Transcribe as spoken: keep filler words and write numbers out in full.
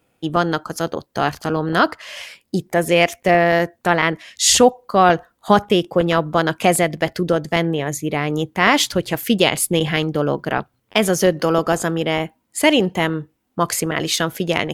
vannak az adott tartalomnak. Itt azért uh, talán sokkal hatékonyabban a kezedbe tudod venni az irányítást, hogyha figyelsz néhány dologra. Ez az öt dolog az, amire szerintem maximálisan figyelni